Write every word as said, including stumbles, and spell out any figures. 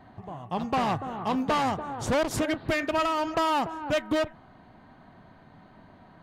अंबा अंबा सुर सिंह पिंड वाला अंबा ते